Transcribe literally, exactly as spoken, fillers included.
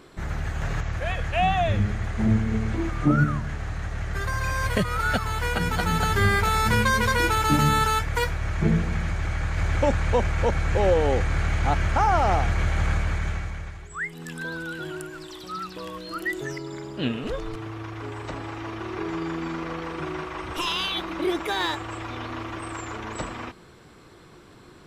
Ho, ho, ho, ho. Aha! Hmm? Hey, रुको!